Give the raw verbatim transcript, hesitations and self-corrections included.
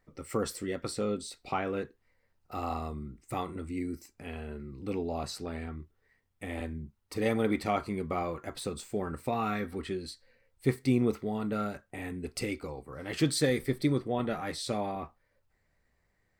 the first three episodes, Pilot, um, Fountain of Youth, and Little Lost Lamb. And today I'm going to be talking about episodes four and five, which is fifteen with Wanda and The Takeover. And I should say fifteen with Wanda I saw